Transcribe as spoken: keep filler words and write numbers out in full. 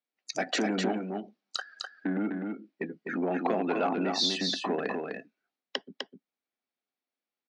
Actuellement, Actuellement le, le est le plus joueur encore de l'armée sud-coréenne.